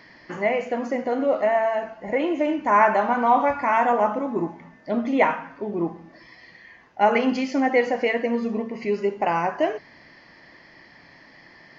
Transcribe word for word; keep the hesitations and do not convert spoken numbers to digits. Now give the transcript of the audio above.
né? Estamos tentando uh, reinventar, dar uma nova cara lá para o grupo, ampliar o grupo. Além disso, na terça-feira temos o grupo Fios de Prata.